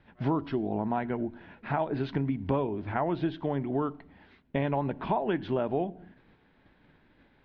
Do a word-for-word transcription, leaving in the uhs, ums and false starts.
virtual? Am I go? How is this going to be both? How is this going to work? And on the college level,